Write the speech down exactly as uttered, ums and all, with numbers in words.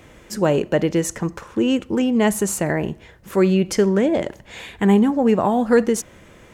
weight, but it is completely necessary for you to live. And I know we've all heard this